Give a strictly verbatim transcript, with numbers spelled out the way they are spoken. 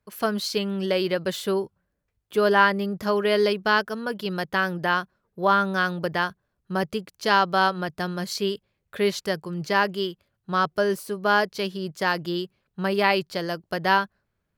ꯍꯧꯔꯛꯐꯝꯁꯤꯡ ꯂꯩꯔꯕꯁꯨ, ꯆꯣꯂ ꯅꯤꯡꯊꯧꯔꯦꯜ ꯂꯩꯕꯥꯛ ꯑꯃꯒꯤ ꯃꯇꯥꯡꯗ ꯋꯥ ꯉꯥꯡꯕꯗ ꯃꯇꯤꯛ ꯆꯥꯕ ꯃꯇꯝ ꯑꯁꯤ ꯈ꯭ꯔꯤꯁꯇ ꯀꯨꯝꯖꯥꯒꯤ ꯃꯥꯄꯜ ꯁꯨꯕ ꯆꯍꯤꯆꯥꯒꯤ ꯃꯌꯥꯏ ꯆꯜꯂꯛꯄꯗ